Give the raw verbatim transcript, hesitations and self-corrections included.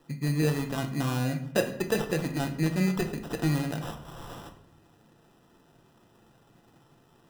I really don't know. But it just doesn't know. There's a difference to M L S.